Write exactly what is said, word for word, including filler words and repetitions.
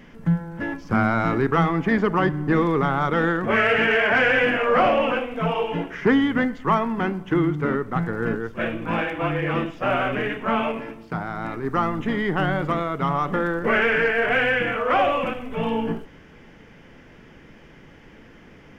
Sally Brown, she's a bright mulatter. Hey, hey, roll and go. She drinks rum and chews tobacco. Spend my money on Sally Brown. Sally Brown, she has a daughter. Hey, hey, roll and go.